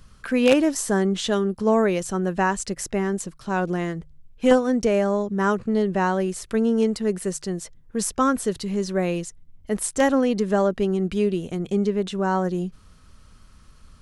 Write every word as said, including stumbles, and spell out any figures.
Creative sun shone glorious on the vast expanse of cloudland, hill and dale, mountain and valley springing into existence, responsive to his rays, and steadily developing in beauty and individuality.